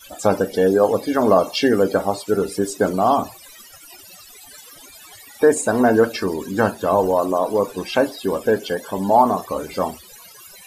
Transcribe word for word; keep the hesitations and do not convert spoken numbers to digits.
ซาจะเกยอที่จงหลอดชื่อเลยจะ hospital system เนาะแต่สังนายชูยอดจอว่าเราว่าตัวใช้หัวแต่เจคอมอนะก็จง